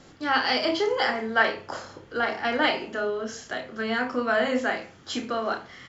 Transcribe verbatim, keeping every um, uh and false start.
yeah I actually I like co~ like I like those like vanilla cone but then it's like cheaper what